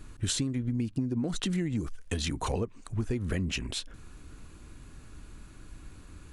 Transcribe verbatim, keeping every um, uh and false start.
You seem to be making the most of your youth, as you call it, with a vengeance.